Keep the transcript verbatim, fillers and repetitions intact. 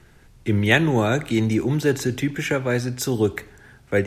Im Januar gehen die Umsätze typischerweise zurück, weil